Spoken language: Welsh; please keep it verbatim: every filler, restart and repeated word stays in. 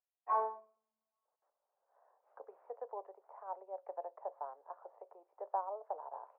Gobeithio dy fod wedi talu ar gyfer y cyfan achos fe gei di dy ddal fel arall.